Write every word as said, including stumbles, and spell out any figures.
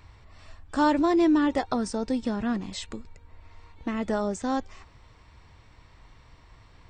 کاروان مرد آزاد و یارانش بود. مرد آزاد